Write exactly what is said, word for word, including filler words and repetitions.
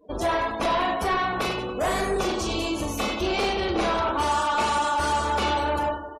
Down, down, down, run to Jesus and give him your heart.